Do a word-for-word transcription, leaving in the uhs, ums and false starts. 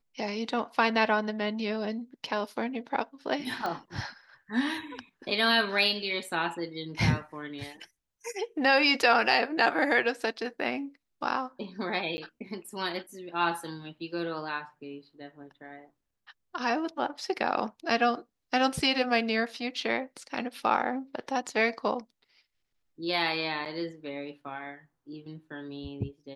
Yeah, you don't find that on the menu in California, probably. No. They don't have reindeer sausage in California. No, you don't. I have never heard of such a thing. Wow. Right. It's one it's awesome. If you go to Alaska, you should definitely try it. I would love to go. I don't I don't see it in my near future. It's kind of far, but that's very cool. Yeah, yeah, it is very far, even for me these days.